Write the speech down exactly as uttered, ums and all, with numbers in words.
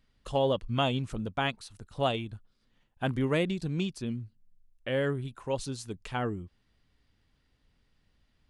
call up Maine from the banks of the Clyde, and be ready to meet him ere he crosses the Carrow.